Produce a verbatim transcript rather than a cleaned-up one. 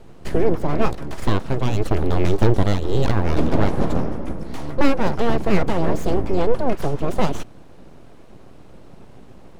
除了责任，小碰在人群龙门将得到一亿澳元的慰补助。墨尔本 A F L 大游行年度总决赛